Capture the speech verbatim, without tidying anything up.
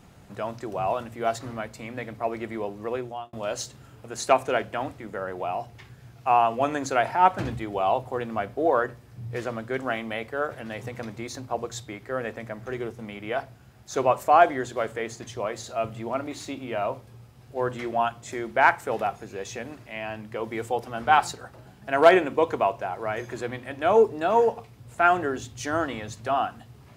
don't do well. And if you ask them to my team, they can probably give you a really long list of the stuff that I don't do very well. Uh, one of the things that I happen to do well, according to my board, is I'm a good rainmaker, and they think I'm a decent public speaker, and they think I'm pretty good with the media. So about five years ago, I faced the choice of, do you want to be C E O, or do you want to backfill that position and go be a full-time ambassador? And I write in a book about that, right? Because I mean, no, no founder's journey is done